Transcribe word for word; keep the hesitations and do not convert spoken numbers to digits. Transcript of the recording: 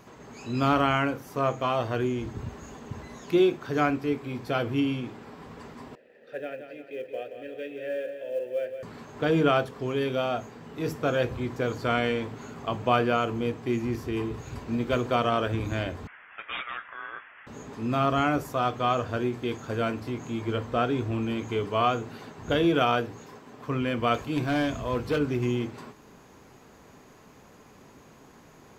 नारायण शाकाहारी के खजांचे की चाबी खजांची के पास मिल गई है और वह कई राज खोलेगा। इस तरह की चर्चाएं अब बाजार में तेजी से निकल कर आ रही हैं। नारायण शाकाहारी के खजांची की गिरफ्तारी होने के बाद कई राज खुलने बाकी हैं और जल्द ही